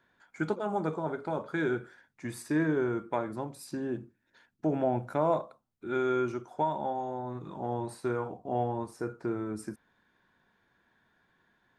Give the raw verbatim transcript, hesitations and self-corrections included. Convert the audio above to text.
Je suis totalement d'accord avec toi. Après, euh, tu sais, euh, par exemple, si pour mon cas, euh, je crois en, en, ce- en cette, euh, cette